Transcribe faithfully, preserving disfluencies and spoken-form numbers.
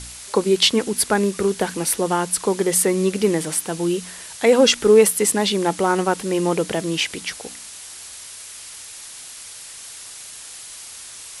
Jako věčně ucpaný průtah na Slovácko, kde se nikdy nezastavují a jehož průjezd si snažím naplánovat mimo dopravní špičku.